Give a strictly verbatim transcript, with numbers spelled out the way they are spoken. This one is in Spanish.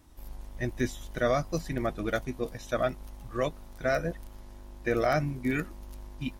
Entre sus trabajos cinematográficos estaban "Rock Trader", "The Land Girl" y